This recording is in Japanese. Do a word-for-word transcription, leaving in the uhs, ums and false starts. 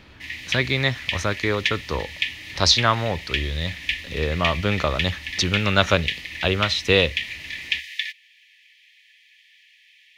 最近ねお酒をちょっとたしなもうというね、えー、まあ文化がね自分の中にありまして、